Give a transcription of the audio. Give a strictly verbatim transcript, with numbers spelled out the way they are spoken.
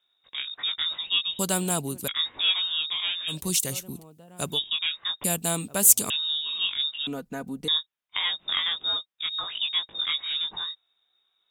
خودم نبود و پشتش بود و با کردم بس که آن نبوده